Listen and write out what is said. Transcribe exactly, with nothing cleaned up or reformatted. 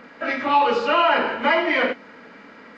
He called his son, maybe a